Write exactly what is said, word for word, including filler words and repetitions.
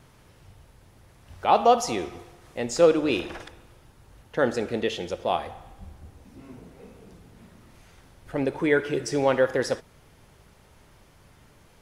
God loves you, and so do we. Terms and conditions apply. From the queer kids who wonder if there's a